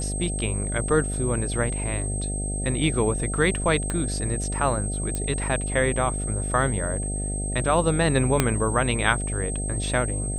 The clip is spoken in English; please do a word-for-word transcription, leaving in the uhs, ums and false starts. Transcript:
Speaking, a bird flew on his right hand, an eagle with a great white goose in its talons which it had carried off from the farmyard, and all the men and women were running after it and shouting,